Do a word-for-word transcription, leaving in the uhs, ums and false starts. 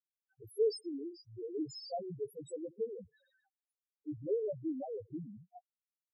The first thing is there is some difference of opinion. It may not be my opinion.